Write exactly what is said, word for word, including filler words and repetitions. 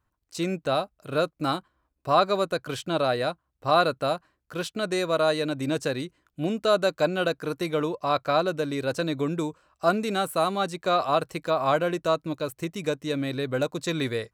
ಚಿಂತ, ರತ್ನ, ಭಾಗವತ ಕೃಷ್ಣರಾಯ, ಭಾರತ, ಕೃಷ್ಣದೇವರಾಯನ ದಿನಚರಿ ಮುಂತಾದ ಕನ್ನಡ ಕೃತಿಗಳು ಆ ಕಾಲದಲ್ಲಿ ರಚನೆಗೊಂಡು ಅಂದಿನ ಸಾಮಾಜಿಕ ಆರ್ಥಿಕ ಆಡಳಿತಾತ್ಮಕ ಸ್ಥಿತಿಗತಿಯ ಮೇಲೆ ಬೆಳಕು ಚೆಲ್ಲಿವೆ.